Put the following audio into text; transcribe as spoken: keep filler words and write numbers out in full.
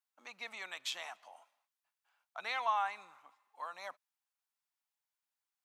Let me give you an example. An airline or an airport